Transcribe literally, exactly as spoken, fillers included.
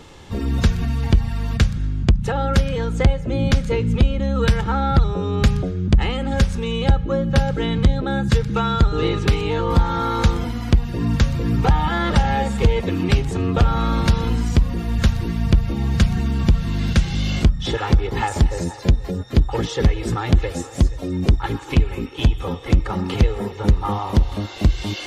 Toriel saves me, takes me to her home, and hooks me up with a brand new monster phone. Leaves me alone, but I escape and need some bones. Should I be a pacifist, or should I use my fists? I'm feeling evil, think I'll kill them all.